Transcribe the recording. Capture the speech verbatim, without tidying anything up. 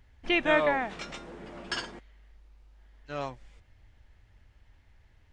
Cheeseburger! No. no.